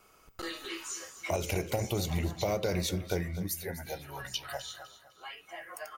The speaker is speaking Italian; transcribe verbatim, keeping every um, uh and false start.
Altrettanto sviluppata risulta l'industria metallurgica.